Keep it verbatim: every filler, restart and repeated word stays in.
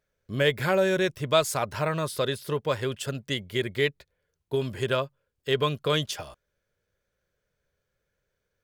ମେଘାଳୟରେ ଥିବା ସାଧାରଣ ସରୀସୃପ ହେଉଛନ୍ତି ଗିର୍ଗିଟ୍, କୁମ୍ଭୀର ଏବଂ କଇଁଛ ।